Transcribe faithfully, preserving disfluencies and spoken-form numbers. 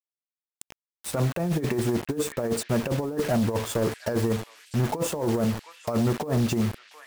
Sometimes it is replaced by its metabolite ambroxol as a mucosolvent or mucoengine.